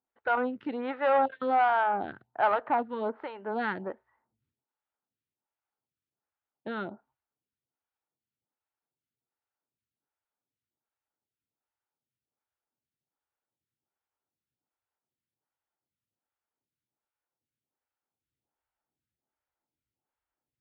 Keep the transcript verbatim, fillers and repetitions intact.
Tão incrível, ela, ela acabou assim, do nada. Ah,